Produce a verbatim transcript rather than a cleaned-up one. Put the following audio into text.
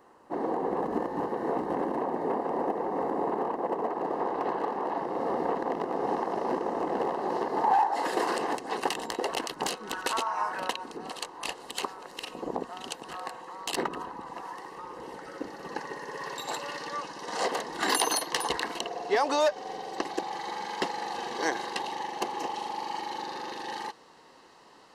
Yeah, I'm good.